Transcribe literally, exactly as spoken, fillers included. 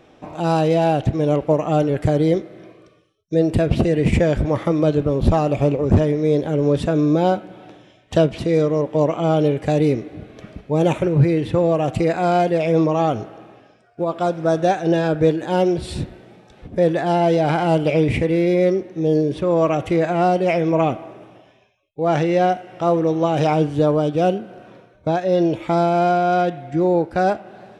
آيات من القرآن الكريم من تفسير الشيخ محمد بن صالح العثيمين المسمى تفسير القرآن الكريم، ونحن في سورة آل عمران، وقد بدأنا بالأمس في الآية العشرين من سورة آل عمران، وهي قول الله عز وجل: فإن حاجوك